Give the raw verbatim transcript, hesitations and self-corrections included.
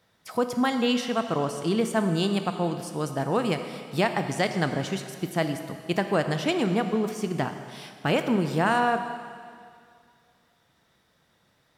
Хоть малейший вопрос или сомнение по поводу своего здоровья, я обязательно обращусь к специалисту. И такое отношение у меня было всегда. Поэтому я